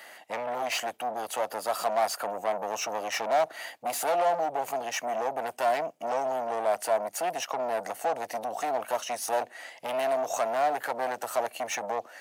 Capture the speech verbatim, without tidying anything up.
הם לא ישלטו ברצועת עזה, חמאס כמובן בראש ובראשונה. בישראל לא אמרו באופן רשמי לא, בינתיים לא אומרים לא להצעה המצרית, יש כל מיני הדלפות ותדרוכים על כך שישראל איננה מוכנה לקבל את החלקים שבו